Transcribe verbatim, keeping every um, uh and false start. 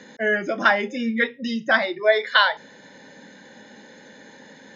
เออเซอร์ไพรส์จริงก็ดีใจด้วยค่ะ